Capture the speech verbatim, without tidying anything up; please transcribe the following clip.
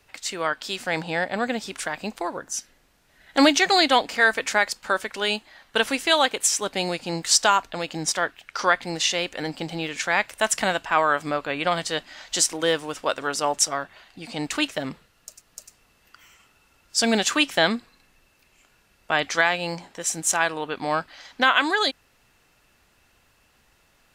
to our keyframe here, and we're going to keep tracking forwards. And we generally don't care if it tracks perfectly, but if we feel like it's slipping, we can stop and we can start correcting the shape and then continue to track. That's kind of the power of Mocha. You don't have to just live with what the results are. You can tweak them. So I'm going to tweak them by dragging this inside a little bit more. Now I'm really